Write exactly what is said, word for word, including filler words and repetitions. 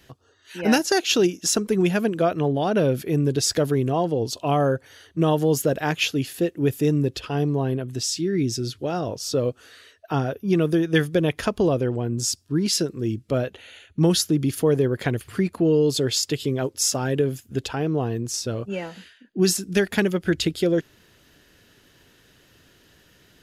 Yeah. And that's actually something we haven't gotten a lot of in the Discovery novels, are novels that actually fit within the timeline of the series as well. So, uh, you know, there there have been a couple other ones recently, but mostly before they were kind of prequels or sticking outside of the timelines. So yeah. Was there kind of a particular